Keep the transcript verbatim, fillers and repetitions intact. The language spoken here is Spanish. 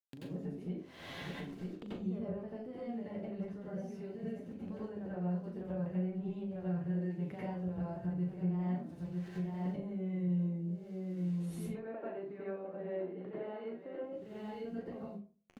Sí. Y la verdad en la, en la exploración de este tipo de trabajo, de trabajar en línea, trabajar desde casa, trabajar de freelance, eh, sí me pareció, eh, realmente no tengo